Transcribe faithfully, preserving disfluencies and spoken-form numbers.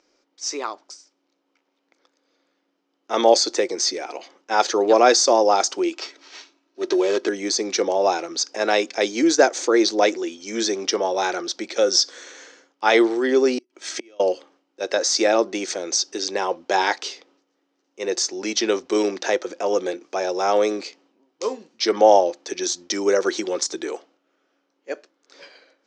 Seahawks. I'm also taking Seattle. After yep. what I saw last week with the way that they're using Jamal Adams, and I, I use that phrase lightly, using Jamal Adams, because I really feel that that Seattle defense is now back in its Legion of Boom type of element by allowing Boom. Jamal to just do whatever he wants to do. Yep.